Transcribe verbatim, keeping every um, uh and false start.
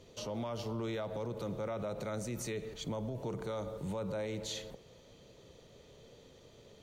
șomajului a apărut în perioada tranziției și mă bucur că văd aici